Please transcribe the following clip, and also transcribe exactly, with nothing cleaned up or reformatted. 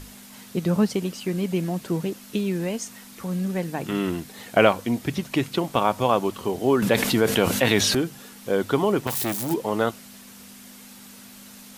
et de resélectionner des mentorés E E S pour une nouvelle vague. Mmh. Alors, une petite question par rapport à votre rôle d'activateur R S E. Euh, comment le portez-vous en un